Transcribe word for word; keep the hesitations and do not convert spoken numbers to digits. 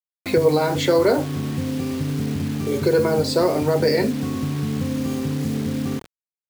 pure lamb shoulder. Put a good amount of salt and rub it in.